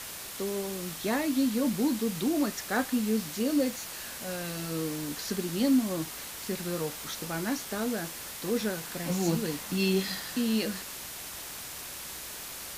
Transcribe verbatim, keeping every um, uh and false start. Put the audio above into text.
то я ее буду думать, как ее сделать э, современную сервировку, чтобы она стала тоже красивой. Вот. И... и